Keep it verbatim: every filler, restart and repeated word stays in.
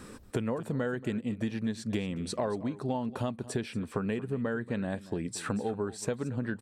The North American Indigenous Games are a week-long competition for Native American athletes from over seven hundred